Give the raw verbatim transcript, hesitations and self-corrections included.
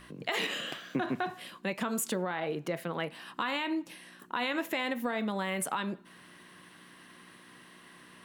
When it comes to Ray, definitely. I am I am a fan of Ray Milland's. I'm